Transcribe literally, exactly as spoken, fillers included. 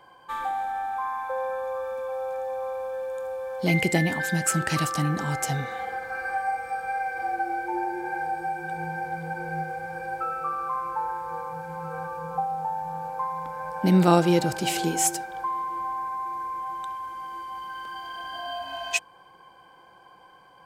Lenke deine Aufmerksamkeit auf deinen Atem. Nimm wahr, wie er durch dich fließt.